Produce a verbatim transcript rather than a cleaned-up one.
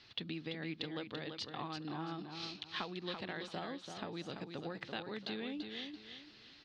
to be very, to be very deliberate, deliberate on uh, how we look how at we ourselves, look at ourselves, how we look how at we the look work at the that, work we're that we're doing. doing.